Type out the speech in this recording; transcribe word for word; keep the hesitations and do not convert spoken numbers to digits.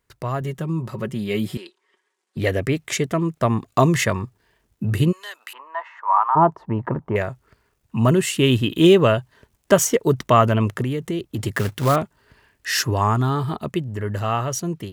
उत्पादितं भवति यैः यदपेक्षितं तम् अंशं भिन्नभिन्नश्वानात् स्वीकृत्य मनुष्यैः एव तस्य उत्पादनं क्रियते इति कृत्वा श्वानाः अपि दृढाः सन्ति